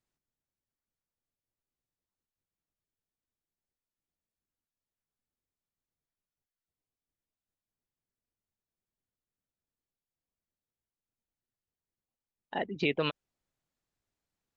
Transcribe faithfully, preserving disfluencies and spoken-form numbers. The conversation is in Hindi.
अरे ये तो